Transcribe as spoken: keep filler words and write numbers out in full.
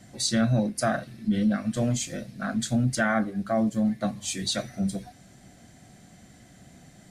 先后在绵阳中学、南充嘉陵高中等学校工作。